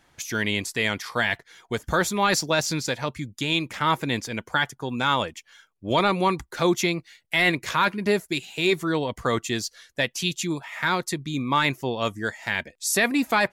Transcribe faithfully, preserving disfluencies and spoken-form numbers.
journey and stay on track with personalized lessons that help you gain confidence and a practical knowledge, one-on-one coaching, and cognitive behavioral approaches that teach you how to be mindful of your habits. seventy-five